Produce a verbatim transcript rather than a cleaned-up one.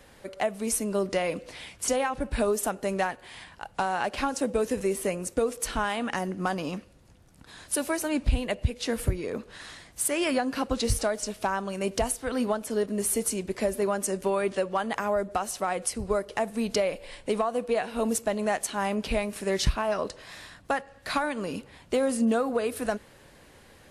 Every single day. Today I'll propose something that uh, accounts for both of these things, both time and money. So first, let me paint a picture for you. Say a young couple just starts a family and they desperately want to live in the city because they want to avoid the one-hour bus ride to work every day. They'd rather be at home spending that time caring for their child. But currently, there is no way for them